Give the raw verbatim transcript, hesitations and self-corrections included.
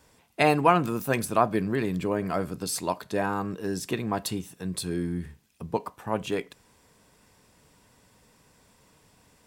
And one of the things that I've been really enjoying over this lockdown is getting my teeth into a book project.